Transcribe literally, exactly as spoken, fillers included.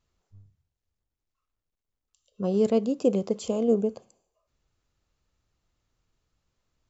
мои родители этот чай любят